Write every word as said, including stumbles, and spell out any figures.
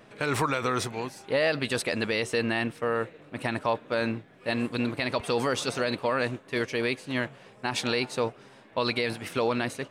Helford Leather, I suppose. Yeah, it'll be just getting the base in then for McKenna Cup, and then when the McKenna Cup's over, it's just around the corner in two or three weeks in your National League, so all the games will be flowing nicely.